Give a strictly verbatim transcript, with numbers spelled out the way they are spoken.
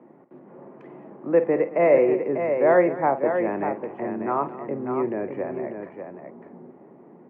Lipid A is very pathogenic and not immunogenic.